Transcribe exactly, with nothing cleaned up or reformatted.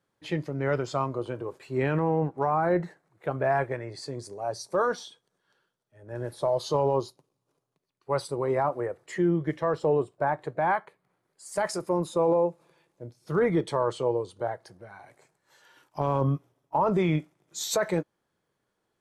From there, the song goes into a piano ride. We come back and he sings the last verse, and then it's all solos. The rest of the way out, we have two guitar solos back to back, saxophone solo, and three guitar solos back to back. Um, on the second